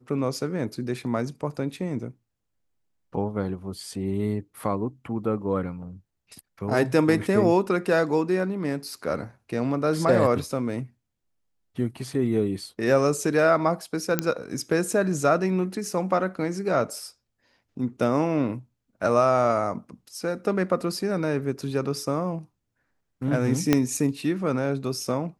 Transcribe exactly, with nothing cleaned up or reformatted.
pro nosso evento e deixa mais importante ainda. Pô, velho, você falou tudo agora, mano. Aí Pô, também tem gostei. outra que é a Golden Alimentos, cara, que é uma das maiores Certo. também. E o que seria isso? E ela seria a marca especializa- especializada em nutrição para cães e gatos. Então, ela você também patrocina, né, eventos de adoção. Ela Uhum. inci- incentiva, né, a adoção.